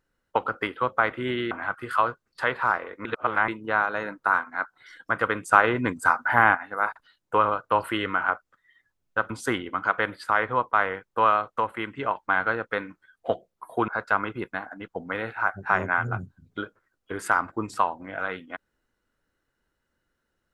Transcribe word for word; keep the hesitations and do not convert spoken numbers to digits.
ปกติทั่วไปที่นะครับที่เขาใช้ถ่ายมีปริญญาอะไรต่างๆนะครับมันจะเป็นไซส์หนึ่งสามห้าใช่ปะตัวตัวฟิล์มอะครับจะเป็นสี่มั้งครับเป็นไซส์ทั่วไปตัวตัวฟิล์มที่ออกมาก็จะเป็นหกคูณถ้าจำไม่ผิดนะอันนี้ผมไม่ได้ถ่ายถ่ายนานละหรือหรือสามคูณสองเนี่ยอะไรอย่างเงี้ย